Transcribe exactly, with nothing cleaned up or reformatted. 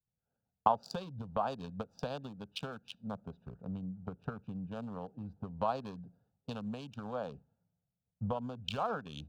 I'll say divided, but sadly the church, not this church, I mean the church in general, is divided in a major way. The majority